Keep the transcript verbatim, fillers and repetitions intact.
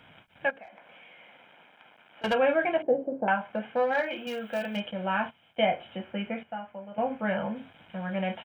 Okay. So the way we're going to finish this off, before you go to make your last stitch, just leave yourself a little room, and we're going to